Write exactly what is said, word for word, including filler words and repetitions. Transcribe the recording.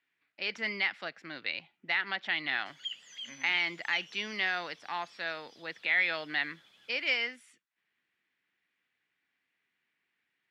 It's a Netflix movie. That much I know. Mm-hmm. And I do know it's also with Gary Oldman. It is